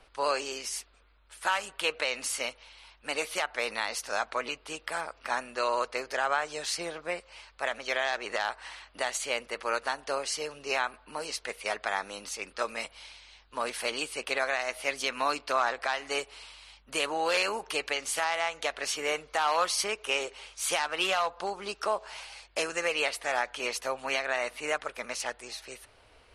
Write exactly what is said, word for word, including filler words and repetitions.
Pois fai que pense, merece a pena isto da política cando o teu traballo sirve para mellorar a vida da xente. Por lo tanto, hoxe é un día moi especial para min, sintome moi feliz e quero agradecerlle moito ao alcalde de Bueu que pensara en que a presidenta hoxe que se abría ao público, eu debería estar aquí. Estou moi agradecida porque me satisfizo.